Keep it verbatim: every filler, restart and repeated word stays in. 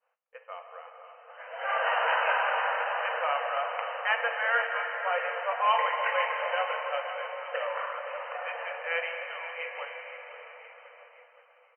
It's opera. It's opera. And the marathon fight is always wins another subject. So this is Eddie too. He wins.